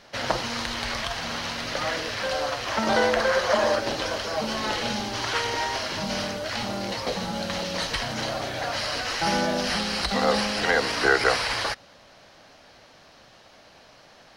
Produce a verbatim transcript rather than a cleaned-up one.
Come in, dear Joe.